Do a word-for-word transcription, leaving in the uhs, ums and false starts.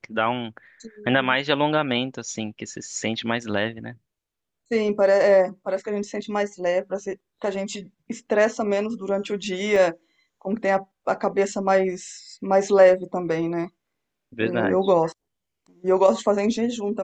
Que dá um, ainda mais de alongamento, assim, que você se sente mais leve, né? Sim, pare- é, parece que a gente se sente mais leve, parece que a gente estressa menos durante o dia, como que tem a, a cabeça mais, mais leve também, né? Eu, eu Verdade. gosto. E eu gosto de fazer em jejum